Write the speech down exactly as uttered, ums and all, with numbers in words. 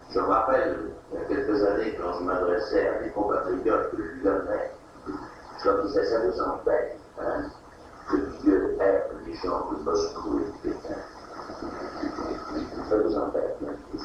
Je me rappelle, il y a quelques années, quand je m'adressais à des compatriotes que je lui donnais, comme il s'agissait de son père, hein, que Dieu aime les gens de Moscou et de Pékin. Ça vous en fait,